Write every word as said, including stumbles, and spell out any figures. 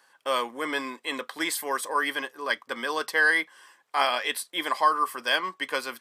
uh, women in the police force or even like the military, uh, it's even harder for them because of